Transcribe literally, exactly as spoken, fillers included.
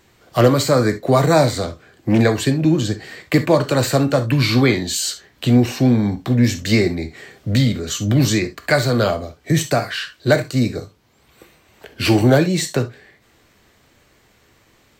a l'ambassada de Quarasa, mil nou-cents dotze, que porta la santa dos joents, que no són podus biene, Vives, Buzet, Casanava, Eustache, l'Artiga. Jornalista